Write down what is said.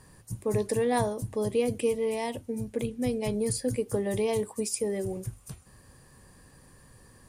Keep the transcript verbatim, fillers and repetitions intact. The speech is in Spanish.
Por otro lado, podría crear un prisma engañoso que colorea el juicio de uno.